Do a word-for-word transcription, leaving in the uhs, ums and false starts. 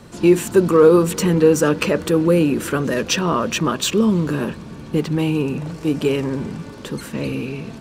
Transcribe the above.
If the Grove Tenders are kept away from their charge much longer, it may begin to fade.